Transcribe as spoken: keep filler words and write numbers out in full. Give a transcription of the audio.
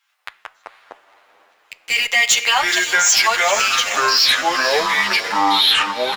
Передача Галкина сегодня вечером.